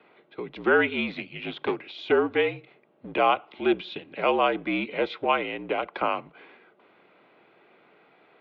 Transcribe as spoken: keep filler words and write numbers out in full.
So it's very easy. You just go to survey dot libsyn, L I B S Y N dot com